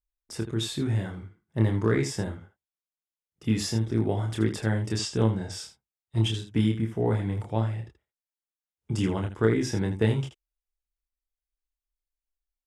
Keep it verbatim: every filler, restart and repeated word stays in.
to pursue Him and embrace Him? Do you simply want to return to stillness and just be before Him in quiet? Do you want to praise Him and thank Him?